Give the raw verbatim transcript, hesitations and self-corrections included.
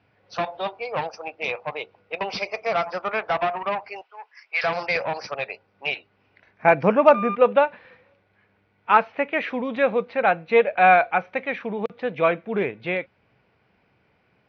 সব দলকেই অংশ নিতে হবে এবং সেক্ষেত্রে রাজ্য দলের দাবানুরাও কিন্তু এই রাউন্ডে অংশ নেবে। নীল। হ্যাঁ, ধন্যবাদ বিপ্লব দা। আজ থেকে শুরু যে হচ্ছে রাজ্যের আজ থেকে শুরু হচ্ছে জয়পুরে যে